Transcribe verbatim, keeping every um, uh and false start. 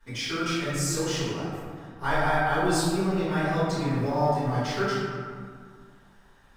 my church and social life. I, I, I was feeling in my help to be involved in my church.